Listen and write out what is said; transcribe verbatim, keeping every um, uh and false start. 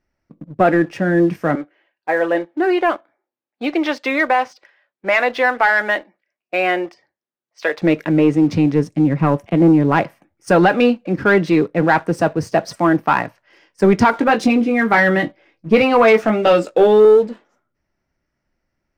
butter churned from Ireland. No, you don't. You can just do your best, manage your environment, and start to make amazing changes in your health and in your life. So let me encourage you and wrap this up with steps four and five. So we talked about changing your environment, getting away from those old